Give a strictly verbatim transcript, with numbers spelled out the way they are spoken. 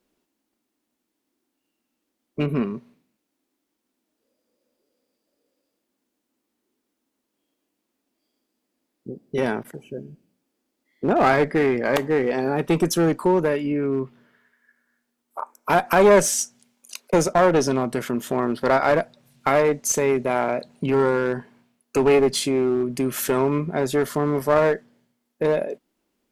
Mm-hmm. Yeah, for sure. No, I agree. I agree. And I think it's really cool that you, I, I guess, because art is in all different forms, but I, I, I'd say that your, the way that you do film as your form of art, uh,